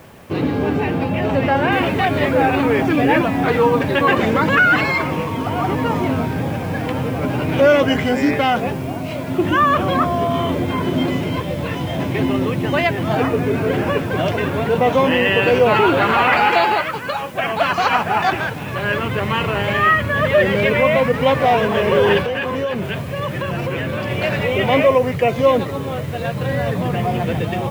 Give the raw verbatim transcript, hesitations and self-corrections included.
¡Eh, virgencita! Voy a... ¿Qué pasó, mi tocayo? No te amarra, eh. En el Botas de Plata, en el Centurión. Te mando la ubicación.